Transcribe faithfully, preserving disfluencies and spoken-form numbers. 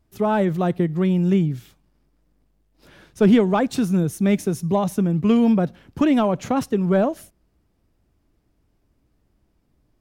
thrive like a green leaf. So here, righteousness makes us blossom and bloom, but putting our trust in wealth